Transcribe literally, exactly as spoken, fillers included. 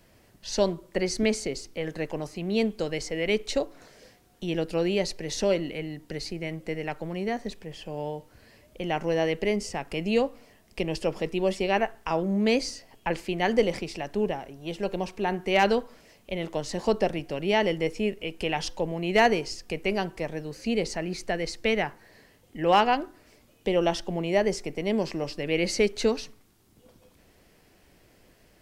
son tres meses el reconocimiento de ese derecho, y el otro día expresó el, el presidente de la comunidad, expresó en la rueda de prensa que dio, que nuestro objetivo es llegar a un mes al final de legislatura, y es lo que hemos planteado en el Consejo Territorial, es decir, eh, que las comunidades que tengan que reducir esa lista de espera lo hagan, pero las comunidades que tenemos los deberes hechos